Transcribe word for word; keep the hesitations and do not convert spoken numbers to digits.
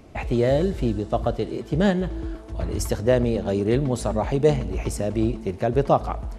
احتيال في بطاقة الائتمان والاستخدام غير المصرح به لحساب تلك البطاقة.